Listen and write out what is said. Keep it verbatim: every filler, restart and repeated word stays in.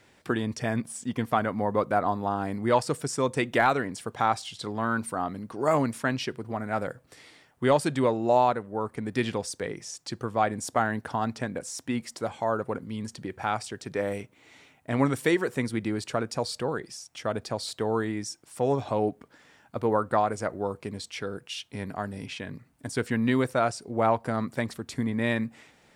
pretty intense. You can find out more about that online. We also facilitate gatherings for pastors to learn from and grow in friendship with one another. We also do a lot of work in the digital space to provide inspiring content that speaks to the heart of what it means to be a pastor today. And one of the favorite things we do is try to tell stories, try to tell stories full of hope about where God is at work in his church, in our nation. And so if you're new with us, welcome. Thanks for tuning in.